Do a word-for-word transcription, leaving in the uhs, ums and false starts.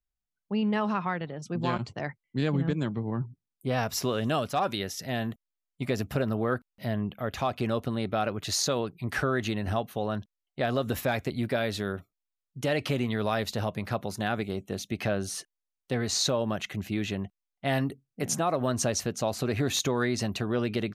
We know how hard it is. We've yeah. walked there. Yeah, we've know? been there before. Yeah, absolutely. No, it's obvious. And you guys have put in the work and are talking openly about it, which is so encouraging and helpful. And yeah, I love the fact that you guys are dedicating your lives to helping couples navigate this, because there is so much confusion. And it's not a one size fits all. So to hear stories and to really get